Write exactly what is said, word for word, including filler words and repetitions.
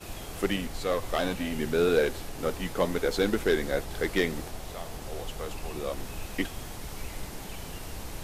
Fordi så regner de egentlig med, at når de kommer med deres anbefalinger, at regeringen vil komme sammen over spørgsmålet om